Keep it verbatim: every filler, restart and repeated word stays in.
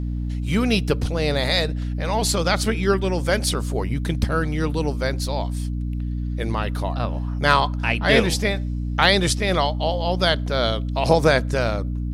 You need to plan ahead, and also that's what your little vents are for. You can turn your little vents off in my car. Oh, now I, do. I understand. I understand all all, all that uh, all that. Uh,